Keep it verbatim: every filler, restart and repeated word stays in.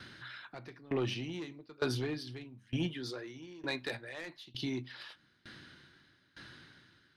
a tecnologia, e muitas das vezes vem vídeos aí na internet que